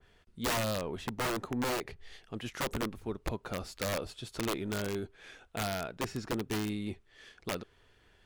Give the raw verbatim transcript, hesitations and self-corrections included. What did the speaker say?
Yo, it's your boy Uncle Mick. I'm just dropping in before the podcast starts just to let you know uh, this is going to be like the